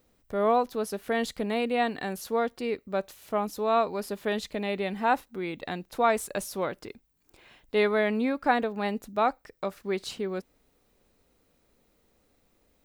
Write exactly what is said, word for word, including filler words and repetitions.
Perrault was a French-Canadian and swarthy, but Francois was a French-Canadian half-breed and twice as swarthy. They were a new kind of went buck, of which he was